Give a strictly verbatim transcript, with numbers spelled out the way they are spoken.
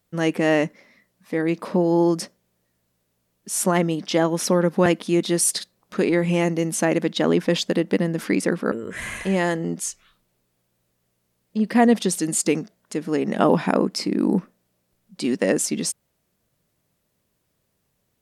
like a very cold, slimy gel sort of like you just put your hand inside of a jellyfish that had been in the freezer for, Oof. and you kind of just instinctively know how to do this. You just